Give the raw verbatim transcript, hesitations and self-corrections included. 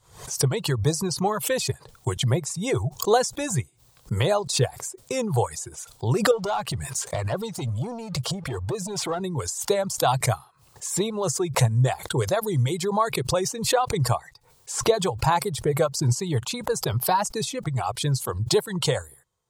It's to make your business more efficient, which makes you less busy. Mail checks, invoices, legal documents, and everything you need to keep your business running with Stamps dot com. Seamlessly connect with every major marketplace and shopping cart. Schedule package pickups and see your cheapest and fastest shipping options from different carriers.